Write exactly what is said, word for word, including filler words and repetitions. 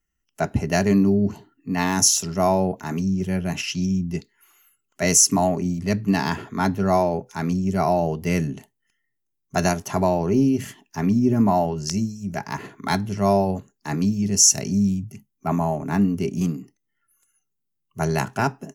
و پدر نوح نصر را امیر رشید و اسماعیل ابن احمد را امیر عادل و در تواریخ امیر ماضی و احمد را امیر سعید و مانند این. و لقب